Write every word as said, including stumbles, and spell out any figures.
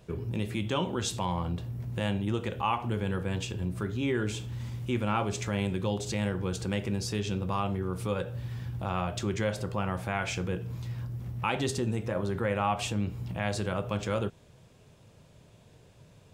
And if you don't respond, then you look at operative intervention. And for years, even I was trained, the gold standard was to make an incision in the bottom of your foot uh, to address the plantar fascia. But I just didn't think that was a great option, as did a bunch of other